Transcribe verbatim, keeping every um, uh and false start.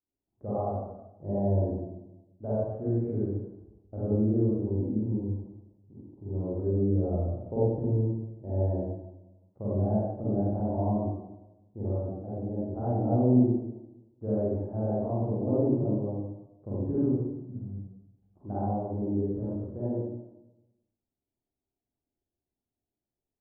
God. And that scripture, I believe it was in the evenings, you know, really uh, spoke to me. And from that from that time on, you know, I, I began to tithe. Not only did I had I gone from one income from from two, mm-hmm. now I was going to get ten percent.